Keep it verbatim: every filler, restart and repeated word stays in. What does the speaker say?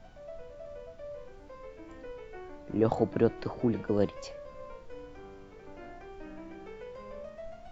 Леха прет, ты хули говорить.